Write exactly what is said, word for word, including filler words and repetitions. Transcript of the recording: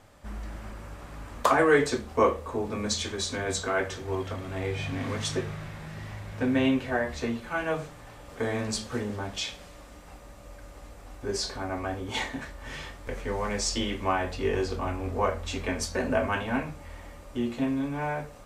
I wrote a book called The Mischievous Nerd's Guide to World Domination, in which the, the main character, he kind of earns pretty much this kind of money. If you want to see my ideas on what you can spend that money on, you can uh,